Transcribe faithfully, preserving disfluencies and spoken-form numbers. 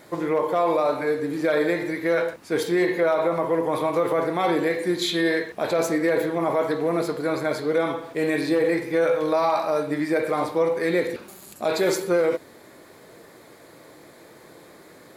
Local, la divizia electrică, să știe că avem acolo consumatori foarte mari electrici și această idee ar fi una foarte bună să putem să ne asigurăm energia electrică la divizia transport electric. Acest